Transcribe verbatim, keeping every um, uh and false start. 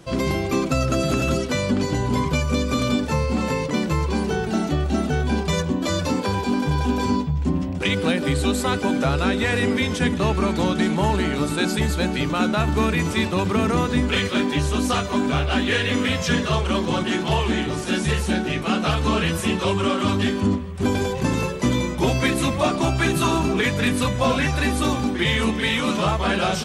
Prikleti su svakog dana jer im vinček dobro godi, molio se svim svetima da v Gorici dobro rodi. Prikleti su svakog dana jer im vinček dobro godi, molio se svim svetima da v Gorici dobro rodi. Kupicu po kupicu, litricu po litricu, piju, piju dva pajdaša.